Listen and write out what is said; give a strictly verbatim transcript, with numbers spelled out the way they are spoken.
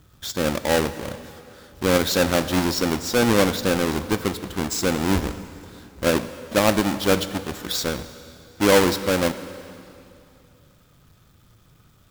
understand all of life. You don't understand how Jesus ended sin. You understand there was a difference between sin and evil. Right? God didn't judge people for sin. He always planned on